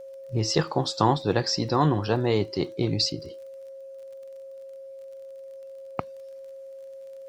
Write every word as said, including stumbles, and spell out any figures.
Les circonstances de l'accident n'ont jamais été élucidées.